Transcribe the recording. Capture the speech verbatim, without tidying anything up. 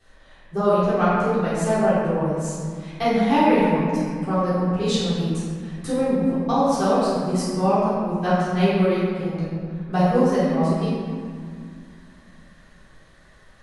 though interrupted by several broils, and Harry hoped, from the completion of it, to remove all sorts of discord with that neighbouring kingdom, by whose animosity